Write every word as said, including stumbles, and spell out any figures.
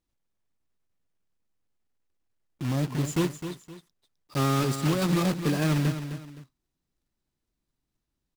مايكروسوفت. آه اسمه ايه اغنى واحد في العالم ده؟